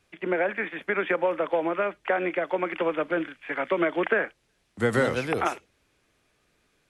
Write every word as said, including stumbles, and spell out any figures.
Τη μεγαλύτερη συσπήρωση από όλα τα κόμματα, πιάνει και ακόμα και το ογδόντα πέντε τοις εκατό. Με ακούτε? Βεβαίως. Α,